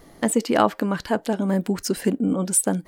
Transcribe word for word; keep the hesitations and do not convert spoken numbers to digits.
als ich die aufgemacht habe, darin mein Buch zu finden und es dann